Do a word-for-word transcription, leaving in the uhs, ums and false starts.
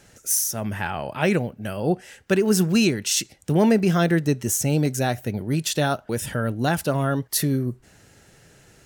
somehow. I don't know, but it was weird. She, the woman behind her did the same exact thing, reached out with her left arm to